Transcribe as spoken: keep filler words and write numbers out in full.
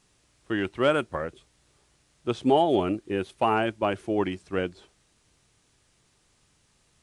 for your threaded parts. The small one is five by forty threads.